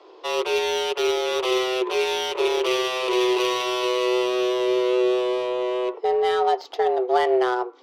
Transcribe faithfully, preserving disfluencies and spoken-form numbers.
And now let's turn the blend knob.